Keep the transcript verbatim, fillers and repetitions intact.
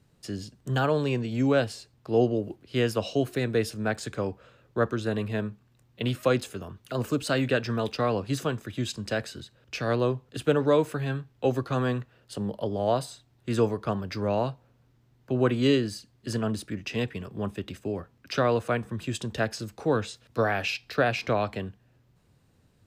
is not only in the U S, global. He has the whole fan base of Mexico representing him, and he fights for them. On the flip side, you got Jermell Charlo. He's fighting for Houston, Texas. Charlo, it's been a road for him, overcoming some a loss. He's overcome a draw. But what he is, is an undisputed champion at one fifty-four. Charlo fighting from Houston, Texas, of course. Brash, trash talking.